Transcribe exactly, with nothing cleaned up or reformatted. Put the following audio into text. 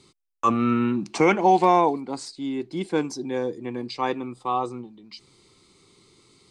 Ähm, Turnover und dass die Defense in, der, in den entscheidenden Phasen in den